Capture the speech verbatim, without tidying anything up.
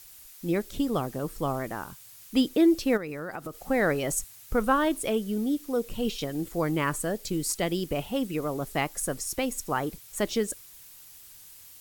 near Key Largo, Florida. The interior of Aquarius provides a unique location for NASA to study behavioral effects of spaceflight, such as